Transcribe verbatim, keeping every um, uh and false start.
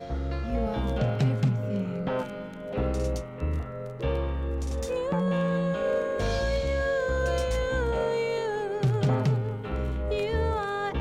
You are everything. You, you, you, you.